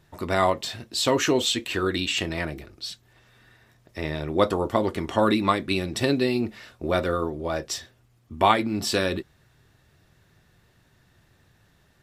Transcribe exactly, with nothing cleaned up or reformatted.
about Social Security shenanigans and what the Republican Party might be intending, whether what Biden said